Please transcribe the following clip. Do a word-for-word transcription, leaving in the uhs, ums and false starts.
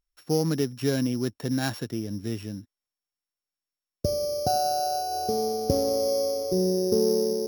formative journey with tenacity and vision.